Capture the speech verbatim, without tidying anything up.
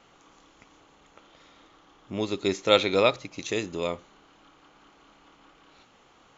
музыка из стражей галактики часть два